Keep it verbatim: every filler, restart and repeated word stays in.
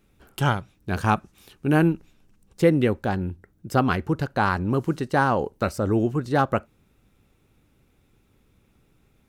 นะครับเพราะนั้นเช่นเดียวกันสมัยพุทธกาลเมื่อพุทธเจ้าตรัสรู้พุทธเจ้าประ